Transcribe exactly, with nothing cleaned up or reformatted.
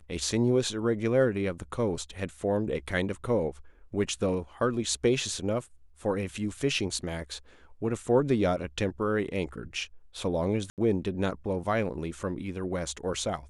A sinuous irregularity of the coast had formed a kind of cove, which, though hardly spacious enough for a few fishing smacks, would afford the yacht a temporary anchorage, so long as the wind did not blow violently from either west or south.